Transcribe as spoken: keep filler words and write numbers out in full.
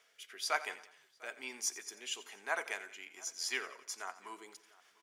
per second, that means its initial kinetic energy is zero. It's not moving.